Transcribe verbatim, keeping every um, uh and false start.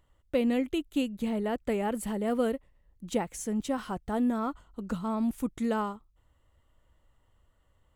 Penalty kick घ्यायला तयार झाल्यावर जॅक्सनच्या हातांना घाम फुटला.